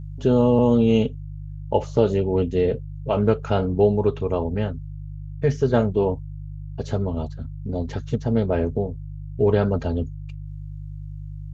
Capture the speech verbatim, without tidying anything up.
통증이 없어지고 이제 완벽한 몸으로 돌아오면 헬스장도 같이 한번 가자. 난 작심 삼 일 말고 올해 한번 다녀.